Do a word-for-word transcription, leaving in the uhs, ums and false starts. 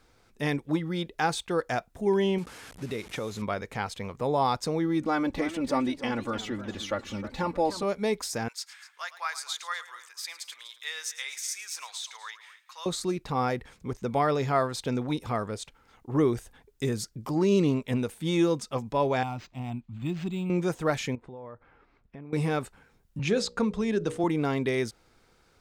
And we read Esther at Purim, the date chosen by the casting of the lots, and we read Lamentations on the anniversary of the destruction of the temple, so it makes sense. Likewise, the story of Ruth, it seems to me, is a seasonal story closely tied with the barley harvest and the wheat harvest. Ruth is gleaning in the fields of Boaz and visiting the threshing floor, and we have just completed the forty-nine days